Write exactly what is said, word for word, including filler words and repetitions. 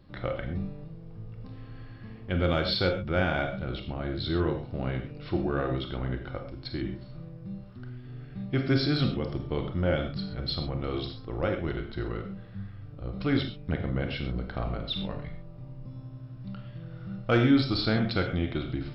cutting. And then I set that as my zero point for where I was going to cut the teeth. If this isn't what the book meant, and someone knows the right way to do it, uh, please make a mention in the comments for me. I used the same technique as before.